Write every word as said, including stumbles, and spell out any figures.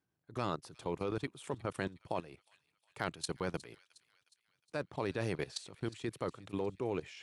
A glance had told her that it was from her friend Polly, Countess of Weatherby. That Polly Davis, of whom she had spoken to Lord Dawlish